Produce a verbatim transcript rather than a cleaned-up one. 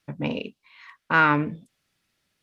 I've made. Um,